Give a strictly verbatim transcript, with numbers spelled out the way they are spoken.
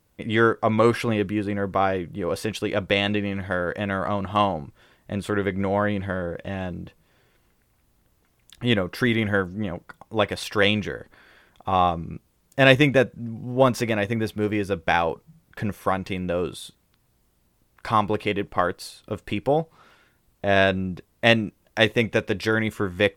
you're emotionally abusing her by, you know, essentially abandoning her in her own home and sort of ignoring her and, you know, treating her, you know, like a stranger. Um, and I think that, once again, I think this movie is about confronting those complicated parts of people. And, and I think that the journey for Vic